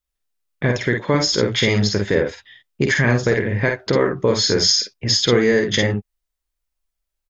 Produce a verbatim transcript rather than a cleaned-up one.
At the request of James the Fifth, he translated Hector Boece's Historia Gen.